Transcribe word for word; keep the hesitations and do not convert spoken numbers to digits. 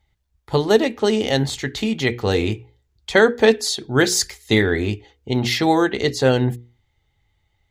Politically and strategically, Tirpitz's risk theory ensured its own future.